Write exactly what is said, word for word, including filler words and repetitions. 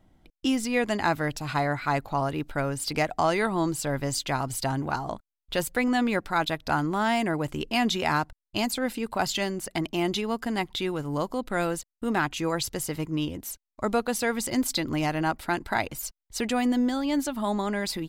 Easier than ever to hire high-quality pros to get all your home service jobs done well. Just bring them your project online or with the Angie app, answer a few questions, and Angie will connect you with local pros who match your specific needs. Or book a service instantly at an upfront price. So join the millions of homeowners who